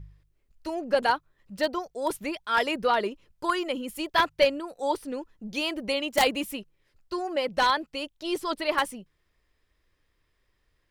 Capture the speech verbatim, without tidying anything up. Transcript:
ਤੂੰ ਗਧਾ। ਜਦੋਂ ਉਸ ਦੇ ਆਲੇ ਦੁਆਲੇ ਕੋਈ ਨਹੀਂ ਸੀ ਤਾਂ ਤੈਨੂੰ ਉਸ ਨੂੰ ਗੇਂਦ ਦੇਣੀ ਚਾਹੀਦੀ ਸੀ। ਤੂੰ ਮੈਦਾਨ 'ਤੇ ਕੀ ਸੋਚ ਰਿਹਾ ਸੀ?